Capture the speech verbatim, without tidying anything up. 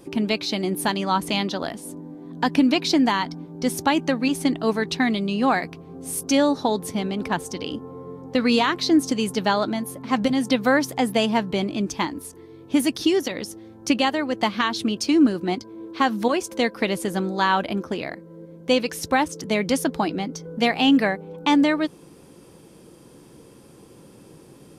conviction in sunny Los Angeles. A conviction that, despite the recent overturn in New York, still holds him in custody. The reactions to these developments have been as diverse as they have been intense. His accusers, together with the Hash Me Too movement, have voiced their criticism loud and clear. They've expressed their disappointment, their anger, and their